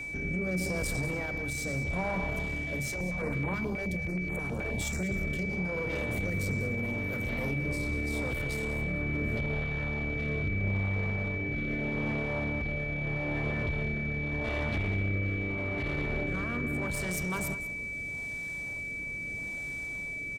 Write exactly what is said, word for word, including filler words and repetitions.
U S S Minneapolis Saint Paul, and celebrate monumental leap forward in strength, capability, and flexibility of the Navy's surface fleet. Armed forces must